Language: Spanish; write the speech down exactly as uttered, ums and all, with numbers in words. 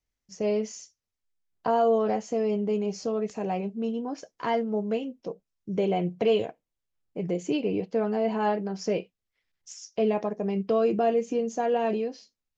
Entonces, ahora se venden esos salarios mínimos al momento de la entrega. Es decir, ellos te van a dejar, no sé, el apartamento hoy vale cien salarios